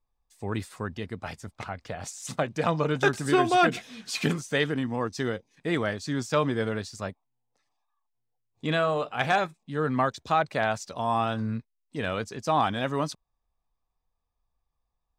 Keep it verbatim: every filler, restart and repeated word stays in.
forty-four gigabytes of podcasts like downloaded to her computer. So much. She, couldn't, she couldn't save any more to it. Anyway, she was telling me the other day, she's like, you know, I have your and Mark's podcast on, you know, it's, it's on and every once